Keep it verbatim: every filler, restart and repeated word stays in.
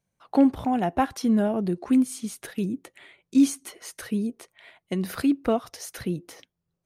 comprend la partie nord de Quincy Street, East Street and Freeport Street.